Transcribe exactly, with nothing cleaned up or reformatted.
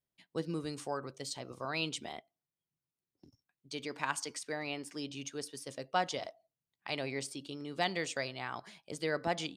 with moving forward with this type of arrangement? Did your past experience lead you to a specific budget? I know you're seeking new vendors right now. Is there a budget